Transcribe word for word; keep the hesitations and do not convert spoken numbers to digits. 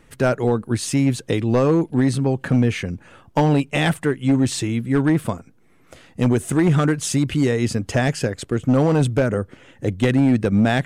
dot org receives a low, reasonable commission only after you receive your refund. And with three hundred C P As and tax experts, no one is better at getting you the maximum